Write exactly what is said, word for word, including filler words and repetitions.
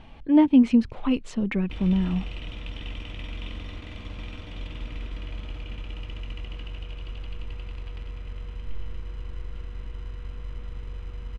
Nothing seems quite so dreadful now.